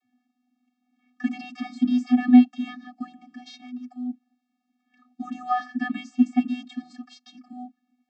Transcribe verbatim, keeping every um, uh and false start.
그들이 단순히 사람을 태양하고 있는 것이 아니고 오류와 흑암을 세상에 존속시키고